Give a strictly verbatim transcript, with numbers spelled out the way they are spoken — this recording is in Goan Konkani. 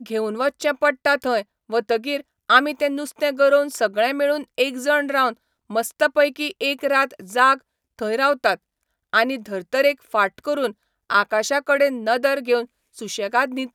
घेवन वचचें पडटा थंय वतगीर आमी तें नुस्तें गरोवन सगळें मेळून एक जण रावन मस्त पैकी एक रात जाग थंय रावतात आनी धर्तरेक फाट करून आकाशा कडेन नदर घेवन सुशेगाद न्हिदतात.